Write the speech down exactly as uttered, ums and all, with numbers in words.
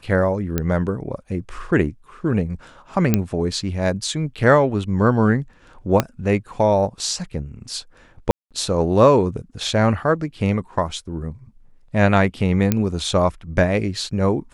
Carol, you remember, what a pretty crooning, humming voice he had. Soon Carol was murmuring what they call seconds, but so low that the sound hardly came across the room. And I came in with a soft bass note